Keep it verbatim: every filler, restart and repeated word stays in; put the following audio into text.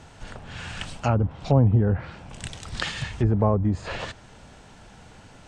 Uh, the point here is about this